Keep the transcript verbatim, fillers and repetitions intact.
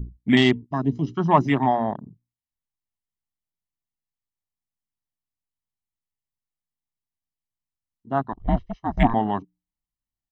Mais par défaut, je peux choisir mon d'accord, je peux choisir mon logement.